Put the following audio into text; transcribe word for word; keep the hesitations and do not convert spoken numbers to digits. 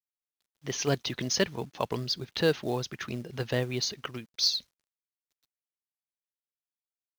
This led to considerable problems with turf wars between the various groups.